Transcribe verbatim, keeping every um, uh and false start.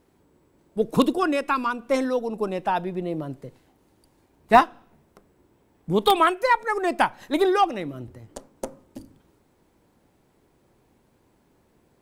वो खुद को नेता मानते हैं, लोग उनको नेता अभी भी नहीं मानते। क्या? वो तो मानते हैं अपने को नेता, लेकिन लोग नहीं मानते।